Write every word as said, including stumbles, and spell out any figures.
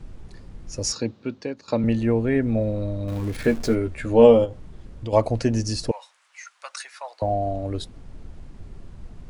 Ça serait peut-être améliorer mon le fait, euh, tu vois, euh, de raconter des histoires. Je suis pas très fort dans le